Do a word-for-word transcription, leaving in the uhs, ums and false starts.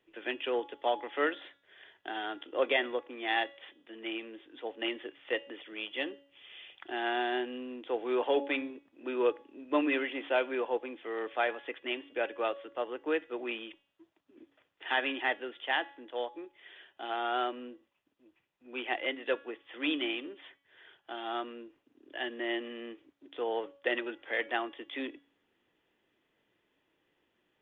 provincial topographers, and again looking at the names, sort of names that fit this region. And so we were hoping, we were when we originally started, we were hoping for five or six names to be able to go out to the public with, but we, having had those chats and talking, um, we ha- ended up with three names, um, and then so then it was pared down to two.